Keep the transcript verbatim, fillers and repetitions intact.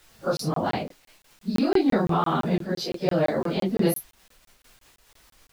personal life. You and your mom in particular were infamous